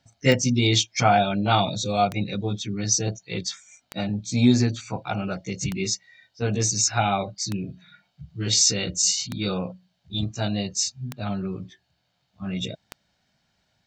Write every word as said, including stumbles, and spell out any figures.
thirty days trial now. So I've been able to reset it f- and to use it for another thirty days. So this is how to reset your internet download manager.